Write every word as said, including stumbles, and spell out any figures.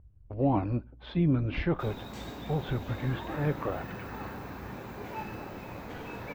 One, Siemens Schuckert, also produced aircraft.